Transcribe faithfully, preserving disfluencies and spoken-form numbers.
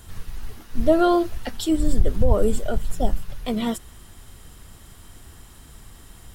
Daryl accuses the boys of theft and has